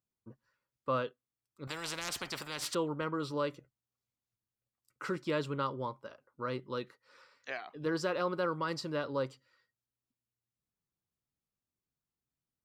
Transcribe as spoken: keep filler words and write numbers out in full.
But there is an aspect of it that I still remember is like, Kirk Yez would not want that, right? Like, yeah, there's that element that reminds him that like,